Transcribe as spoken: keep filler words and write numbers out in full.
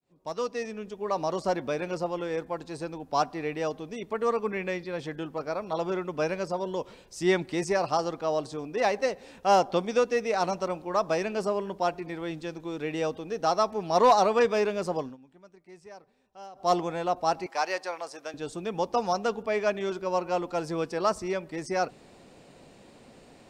పదో తేదీ నుంచి కూడా మరోసారి బహిరంగ సభలు ఏర్పాటు చేసేందుకు పార్టీ రెడీ అవుతుంది. ఇప్పటి వరకు నిర్ణయించిన షెడ్యూల్ ప్రకారం నలభై రెండు బహిరంగ సభల్లో సీఎం కేసీఆర్ హాజరు కావాల్సి ఉంది. అయితే తొమ్మిదో తేదీ అనంతరం కూడా బహిరంగ సభలను పార్టీ నిర్వహించేందుకు రెడీ అవుతుంది. దాదాపు మరో అరవై బహిరంగ సభలను ముఖ్యమంత్రి కేసీఆర్ పాల్గొనేలా పార్టీ కార్యాచరణ సిద్ధం చేస్తుంది. మొత్తం వందకు పైగా నియోజకవర్గాలు కలిసి వచ్చేలా సీఎం కేసీఆర్